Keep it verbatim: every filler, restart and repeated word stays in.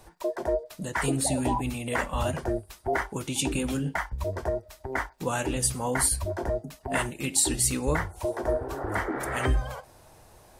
The things you will be needed are O T G cable, wireless mouse and its receiver, and